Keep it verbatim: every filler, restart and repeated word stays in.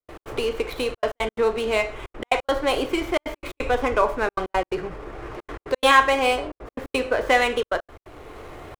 Fifty sixty percent जो भी है। डायपर्स में इसी से सिक्सटी परसेंट ऑफ में मंगाती हूँ, तो यहाँ पे है फिफ्टी सेवेंटी परसेंट।